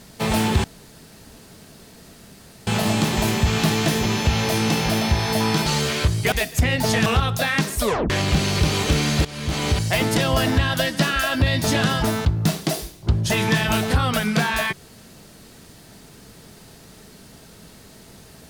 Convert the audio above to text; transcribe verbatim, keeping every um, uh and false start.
Got the tension of that soup into another dimension. She's never coming back.